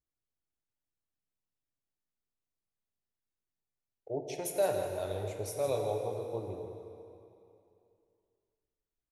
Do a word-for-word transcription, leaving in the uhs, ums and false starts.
ومش مستاهلة، يعني مش مستاهلة الموضوع ده كله.